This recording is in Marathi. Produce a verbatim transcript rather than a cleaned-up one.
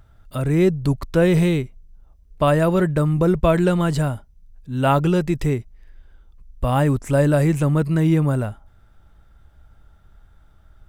अरे, दुखतंय हे. पायावर डंबल पाडलं माझ्या, लागलं तिथे. पाय उचलायलाही जमत नाहीये मला.